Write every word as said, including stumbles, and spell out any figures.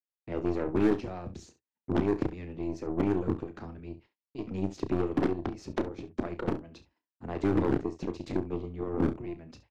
You know, these are real jobs, real communities, a real local economy. It needs to be and will be supported by government. And I do hope this thirty-two million euro agreement